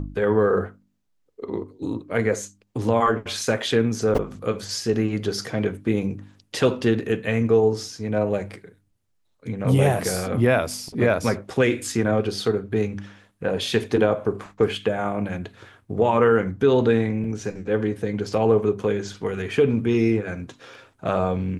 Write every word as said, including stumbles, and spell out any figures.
there were, I guess, large sections of of city just kind of being tilted at angles, you know, like you know, like Yes, uh, yes, like yes. like plates, you know, just sort of being uh, shifted up or pushed down, and water and buildings and everything just all over the place where they shouldn't be, and um,